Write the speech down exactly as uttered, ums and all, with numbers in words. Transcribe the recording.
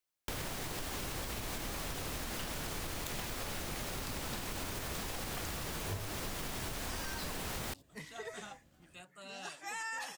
Shut up, you got that.